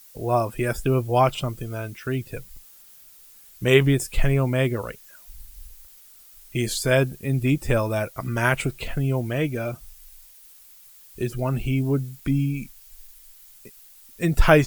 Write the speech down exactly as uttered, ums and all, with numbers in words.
love. He has to have watched something that intrigued him. Maybe it's Kenny Omega right now. He said in detail that a match with Kenny Omega is one he would be enticed